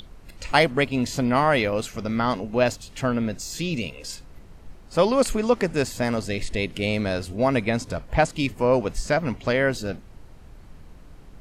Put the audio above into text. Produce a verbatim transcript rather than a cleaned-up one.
tie-breaking scenarios for the Mountain West tournament seedings. So, Lewis, we look at this San Jose State game as one against a pesky foe with seven players that